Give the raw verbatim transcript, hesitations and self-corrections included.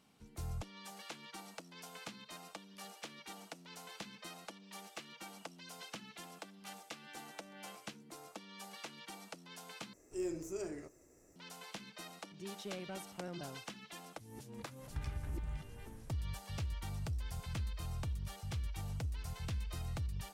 Insane. D J Buzz promo.